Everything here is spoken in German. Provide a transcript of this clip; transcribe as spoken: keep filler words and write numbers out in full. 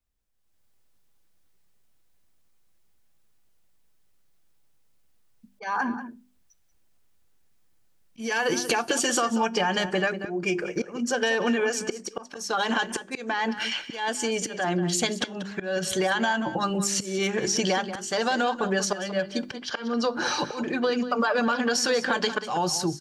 Ja, ja, ich glaube, das ist auch moderne Pädagogik. Unsere Universitätsprofessorin hat gemeint, ja, sie ist ja da im Zentrum fürs Lernen und sie, sie lernt ja selber noch und wir sollen ja Feedback schreiben und so. Und übrigens, wir machen das so, ihr könnt euch was aussuchen.